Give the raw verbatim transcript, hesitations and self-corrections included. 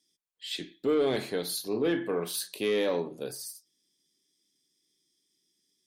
She put on her slippers, scaled the